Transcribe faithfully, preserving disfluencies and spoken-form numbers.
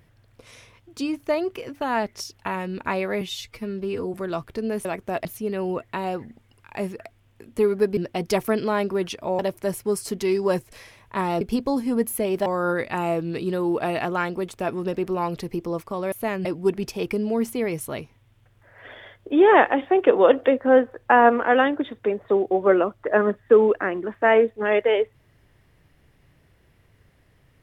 Do you think that um, Irish can be overlooked in this? Like that, you know, uh, I've, there would be a different language, or if this was to do with uh, people who would say that, or um, you know, a, a language that would maybe belong to people of colour, then it would be taken more seriously. Yeah, I think it would, because um, our language has been so overlooked and it's so anglicised nowadays.